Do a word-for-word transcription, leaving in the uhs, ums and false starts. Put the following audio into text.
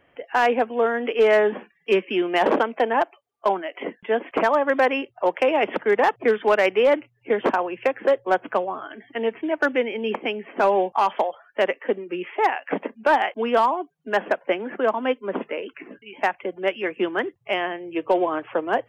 I have learned is if you mess something up, own it. Just tell everybody, okay, I screwed up. Here's what I did. Here's how we fix it. Let's go on. And it's never been anything so awful that it couldn't be fixed. But we all mess up things. We all make mistakes. You have to admit you're human, and you go on from it.